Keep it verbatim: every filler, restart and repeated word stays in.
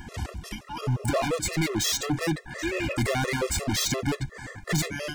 The other team was stupid. The Guardian team was stupid. Because